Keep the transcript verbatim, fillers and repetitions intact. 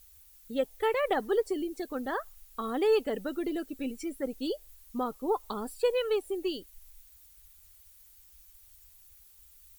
ఎక్కడా డబ్బులు చెల్లించకుండా ఆలయ గర్భగుడిలోకి పిలిచేసరికి మాకు ఆశ్చర్యం వేసింది.